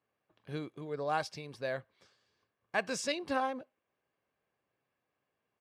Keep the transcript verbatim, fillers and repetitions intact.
who, who were the last teams there. At the same time,